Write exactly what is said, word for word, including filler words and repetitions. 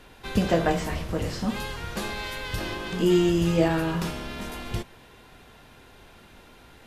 Pinta el paisaje por eso. Y... Uh,